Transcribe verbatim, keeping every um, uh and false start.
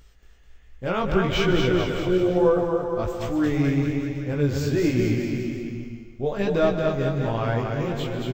And I'm pretty sure that a four, a three, and a Z will end up in my answers.